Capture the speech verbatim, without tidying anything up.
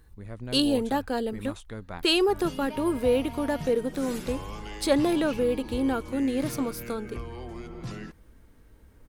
ఈ ఎండాకాలంలో తేమతో పాటు వేడి కూడా పెరుగుతూ ఉంటే చెన్నైలో వేడికి నాకు నీరసం వస్తోంది.